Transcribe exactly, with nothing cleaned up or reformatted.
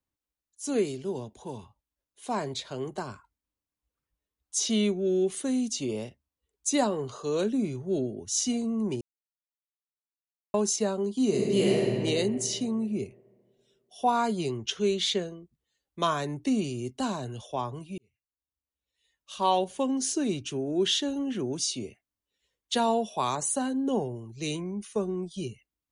醉落魄，范成大。凄乌飞绝，绛河绿雾星明。飘香夜恋年清月，花影吹生，满地淡黄月。好风碎竹声如雪，朝华三弄临风夜。